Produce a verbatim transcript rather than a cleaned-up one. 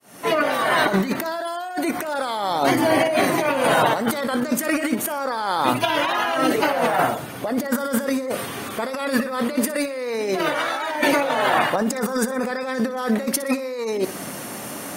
ಧಿಕ್ಕಾರ ಧಿಕ್ಕಾರ ಪಂಚಾಯತ್ ಅಧ್ಯಕ್ಷರಿಗೆ ಧಿಕ್ಕಾರ, ಪಂಚಾಯತ್ ಸದಸ್ಯರಿಗೆ ಕರೆಗಾಣಿಸಿರುವ ಅಧ್ಯಕ್ಷರಿಗೆ, ಪಂಚಾಯತ್ ಸದಸ್ಯರನ್ನು ಕರೆಗಾಣಿಸಿರುವ ಅಧ್ಯಕ್ಷರಿಗೆ